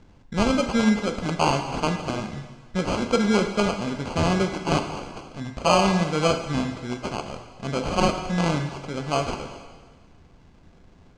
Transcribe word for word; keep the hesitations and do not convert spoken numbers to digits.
None of the plumes that come past are uncommon, but everybody who has done it knows the sound of the trumpet, and the plowing of the earth to the cars, and the carts from homes to the houses.